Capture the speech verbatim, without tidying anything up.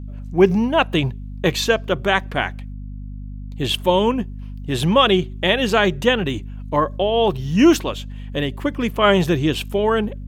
with nothing except a backpack. His phone, his money, and his identity are all useless, and he quickly finds that he is foreign